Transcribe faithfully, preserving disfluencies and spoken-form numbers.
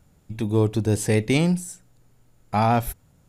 To go to the settings, after